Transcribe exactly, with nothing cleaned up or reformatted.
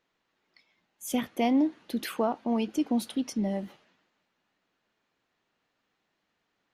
Certaines, toutefois, ont été construites neuves.